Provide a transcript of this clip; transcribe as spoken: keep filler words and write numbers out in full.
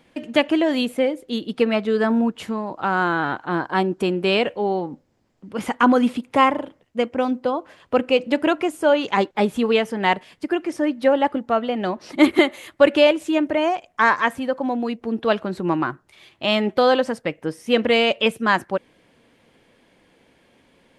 Ya que lo dices y, y que me ayuda mucho a, a- a entender o pues a modificar de pronto, porque yo creo que soy, ay, ahí sí voy a sonar, yo creo que soy yo la culpable, no, porque él siempre ha, ha sido como muy puntual con su mamá en todos los aspectos, siempre es más.